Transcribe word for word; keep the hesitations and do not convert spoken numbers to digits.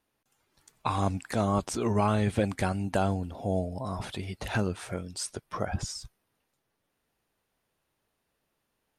Armed guards arrive and gun down Hall after he telephones the press.